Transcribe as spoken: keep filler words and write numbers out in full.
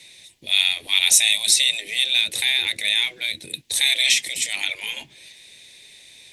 Euh, voilà, c'est aussi une ville très agréable, très riche culturellement.